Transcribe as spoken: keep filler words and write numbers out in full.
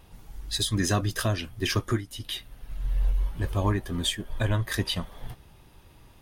Ce sont des arbitrages, des choix politiques. La parole est à Monsieur Alain Chrétien.